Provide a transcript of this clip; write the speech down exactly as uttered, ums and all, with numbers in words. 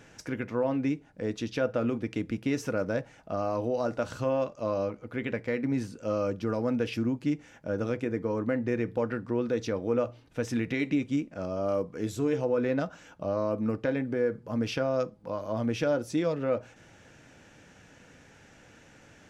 کرکټرون دي چې چا تعلق د کې پی کې سره ده هغه التخ کرکټ اکیډمیز جوړوند شروع کی دغه کې د گورنمنت ډېر امپورټنٹ رول دی چې غولا فیسیلیټیټ کی زوی حواله نه نو ټیلنٹ به همیشه همیشه ارسي اور